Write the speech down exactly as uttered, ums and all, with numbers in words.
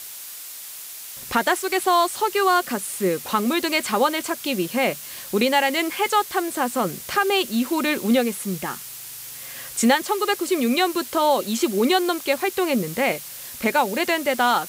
바닷속에서 석유와 가스, 광물 등의 자원을 찾기 위해 우리나라는 해저 탐사선 탐해 이 호를 운영했습니다. 지난 천구백구십육 년부터 이십오 년 넘게 활동했는데 배가 오래된 데다